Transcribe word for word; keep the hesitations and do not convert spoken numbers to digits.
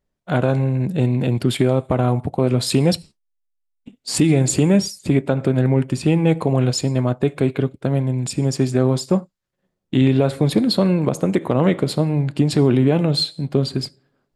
harán en, en tu ciudad para un poco de los cines. Sigue en cines, sigue tanto en el multicine como en la Cinemateca y creo que también en el Cine seis de agosto. Y las funciones son bastante económicas, son quince bolivianos, entonces